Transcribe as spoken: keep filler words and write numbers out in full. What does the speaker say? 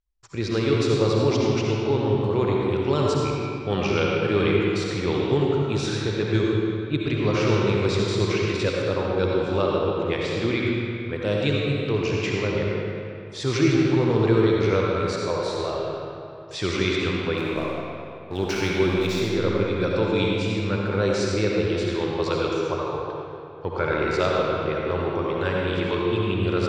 Признается возможным, что конунг Рорик Ютландский, он же Рерик Скьолдунг из Хедебюр, и приглашенный в восемьсот шестьдесят втором году в Ладогу князь Рюрик – это один и тот же человек. Всю жизнь конунг Рерик жадно искал славы. Всю жизнь он воевал. Лучшие воины Севера были готовы идти на край света, если он позовет в поход. У королей Запада при одном упоминании его имени